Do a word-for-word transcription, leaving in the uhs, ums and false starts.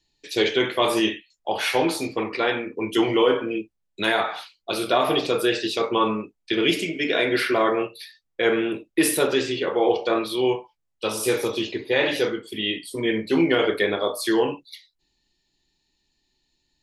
zerstört quasi auch Chancen von kleinen und jungen Leuten. Naja, also da finde ich tatsächlich, hat man den richtigen Weg eingeschlagen, ähm, ist tatsächlich aber auch dann so, dass es jetzt natürlich gefährlicher wird für die zunehmend jüngere Generation.